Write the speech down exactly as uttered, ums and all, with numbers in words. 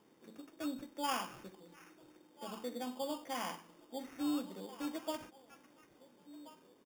O que tem de plástico? Então vocês irão colocar o vidro. O vidro pode